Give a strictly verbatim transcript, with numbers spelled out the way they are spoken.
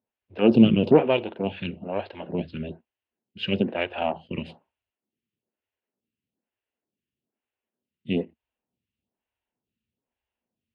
أنت قُلت م مطروح برضك تروح حلوة، أنا رُحت مطروح زمان، الشواطئ بتاعتها خُرافة. إيه؟